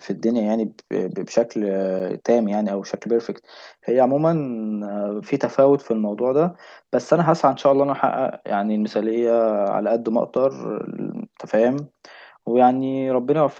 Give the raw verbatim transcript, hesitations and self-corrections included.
في الدنيا يعني ب- ب- بشكل آه، تام يعني او بشكل بيرفكت. هي عموما آه، في تفاوت في الموضوع ده. بس انا هسعى ان شاء الله ان أنا احقق يعني المثاليه على قد ما اقدر. انت فاهم؟ ويعني ربنا يوفقنا